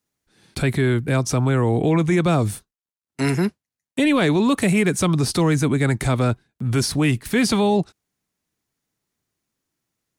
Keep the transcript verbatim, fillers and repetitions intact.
take her out somewhere, or all of the above. Mm-hmm. Anyway, we'll look ahead at some of the stories that we're going to cover this week. First of all,